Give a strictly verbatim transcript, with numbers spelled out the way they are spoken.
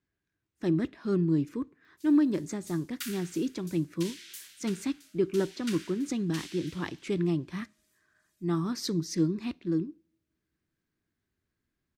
Phải mất hơn mười phút, nó mới nhận ra rằng các nha sĩ trong thành phố, danh sách được lập trong một cuốn danh bạ điện thoại chuyên ngành khác. Nó sung sướng hét lớn.